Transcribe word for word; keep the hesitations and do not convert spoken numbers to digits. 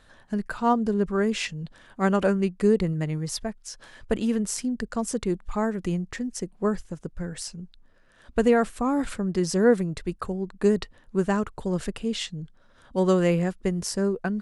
and calm deliberation are not only good in many respects, but even seem to constitute part of the intrinsic worth of the person. But they are far from deserving to be called good without qualification, although they have been so